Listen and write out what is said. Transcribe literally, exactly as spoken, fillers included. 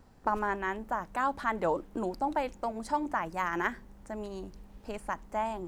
ประมาณนั้นจาก เก้าพัน เดี๋ยวหนูต้องไปตรงช่องจ่ายยานะจะมีเภสัชแจ้ง